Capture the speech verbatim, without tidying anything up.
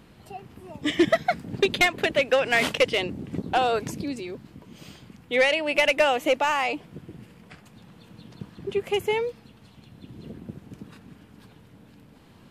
We can't put the goat in our kitchen. Oh, excuse you. You ready? We gotta go. Say bye. Did you kiss him?